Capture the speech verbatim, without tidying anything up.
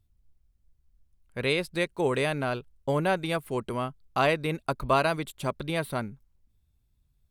Race ਦੇ ਘੋੜਿਆਂ ਨਾਲ ਉਹਨਾਂ ਦੀਆਂ ਫੋਟੋਆਂ ਆਏ ਦਿਨ ਅਖ਼ਬਾਰਾਂ ਵਿੱਚ ਛਪਦੀਆਂ ਸਨ.